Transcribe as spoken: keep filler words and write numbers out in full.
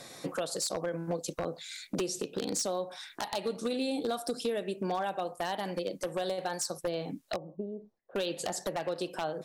crosses over multiple disciplines. So I, I would really love to hear a bit more about that and the, the relevance of the of these traits as pedagogical